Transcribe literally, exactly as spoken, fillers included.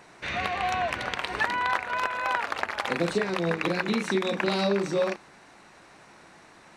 E facciamo un grandissimo applauso